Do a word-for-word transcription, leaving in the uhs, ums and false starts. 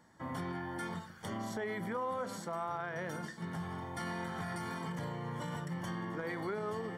Save your sighs, they will